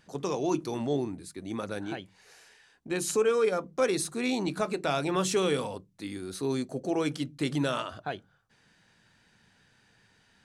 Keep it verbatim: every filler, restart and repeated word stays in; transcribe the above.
ことが多いと思うんですけど、いまだに、はい、でそれをやっぱりスクリーンにかけてあげましょうよっていう、そういう心意気的な、はい、